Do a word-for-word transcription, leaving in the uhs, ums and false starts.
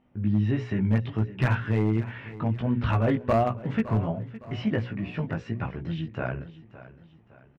Mobiliser ses mètres carrés. Quand on ne travaille pas, on fait comment? Et si la solution passait par le digital?